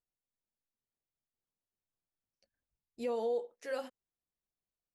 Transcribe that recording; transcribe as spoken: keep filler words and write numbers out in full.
有，这